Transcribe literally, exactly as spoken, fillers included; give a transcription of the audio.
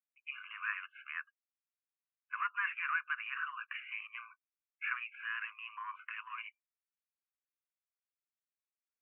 и разливают свет. А вот наш герой подъехал к сеням. Швейцара мимо он стрелой.